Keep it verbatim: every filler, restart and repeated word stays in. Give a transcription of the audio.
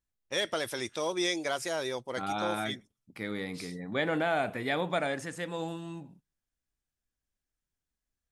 Épale, feliz, todo bien, gracias a Dios, por aquí todo Ah, fino. qué bien, qué bien. Bueno, nada, te llamo para ver si hacemos un